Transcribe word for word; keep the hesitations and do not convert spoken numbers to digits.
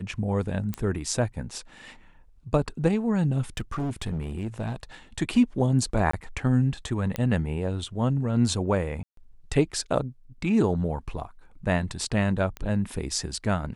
more than thirty seconds, but they were enough to prove to me that to keep one's back turned to an enemy as one runs away takes a deal more pluck than to stand up and face his gun.